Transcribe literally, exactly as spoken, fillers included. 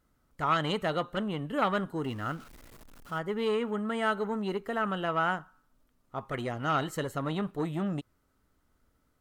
தானே தகப்பன் என்று அவன் கூறினான். அதுவே உண்மையாகவும் இருக்கலாம் அல்லவா? அப்படியானால் சில சமயம் பொய்யும்